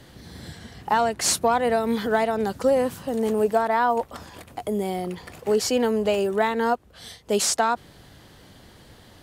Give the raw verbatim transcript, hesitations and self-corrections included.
Alex spotted them right on the cliff, and then we got out, and then we seen them. They ran up, they stopped.